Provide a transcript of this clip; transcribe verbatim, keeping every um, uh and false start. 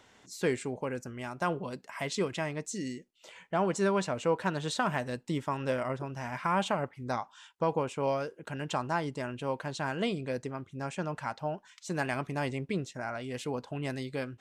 岁数或者怎么样，但我还是有这样一个记忆。然后我记得我小时候看的是上海的地方的儿童台哈哈少儿频道，包括说可能长大一点了之后看上海另一个地方频道炫动卡通，现在两个频道已经并起来了，也是我童年的一个